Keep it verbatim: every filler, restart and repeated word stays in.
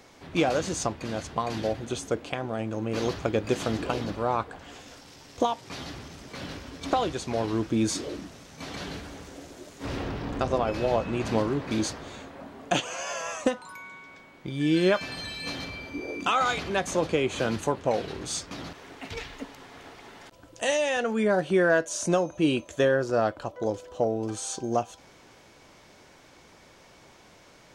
Yeah, this is something that's spawnable. Just the camera angle made it look like a different kind of rock. Plop. It's probably just more rupees. Not that my wallet needs more rupees. Yep. Alright, next location for Pose. And we are here at Snow Peak. There's a couple of Pose left